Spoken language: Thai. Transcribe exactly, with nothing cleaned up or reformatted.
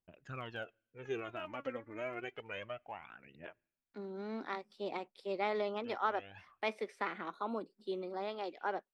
ถ้าเราจะก็คือเราสามารถไปลงทุนแล้วเราได้กำไรมากกว่าอะไรเงี้ยอืมโอเคโอเคได้เลยงั้นโอเคเดี๋ยวอ้อแบบไปศึกษาหาข้อมูลอีกทีนึงแล้วยังไงเดี๋ยวอ้อแบบ